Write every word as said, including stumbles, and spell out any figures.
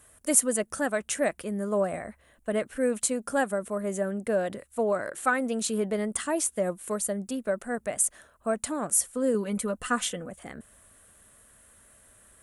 This was a clever trick in the lawyer, but it proved too clever for his own good, for, finding she had been enticed there for some deeper purpose, Hortense flew into a passion with him.